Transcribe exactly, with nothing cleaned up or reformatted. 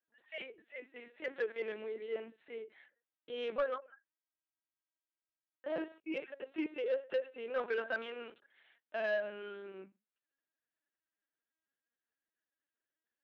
Sí, sí, sí, siempre viene muy bien, sí. Y bueno, eh, sí, sí, sí, este sí, no, pero también, em,